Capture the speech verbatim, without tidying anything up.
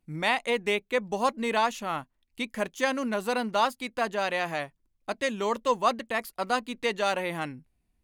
ਮੈਂ ਇਹ ਦੇਖ ਕੇ ਬਹੁਤ ਨਿਰਾਸ਼ ਹਾਂ ਕਿ ਖ਼ਰਚਿਆਂ ਨੂੰ ਨਜ਼ਰਅੰਦਾਜ਼ ਕੀਤਾ ਜਾ ਰਿਹਾ ਹੈ ਅਤੇ ਲੋੜ ਤੋਂ ਵੱਧ ਟੈਕਸ ਅਦਾ ਕੀਤੇ ਜਾ ਰਹੇ ਹਨ।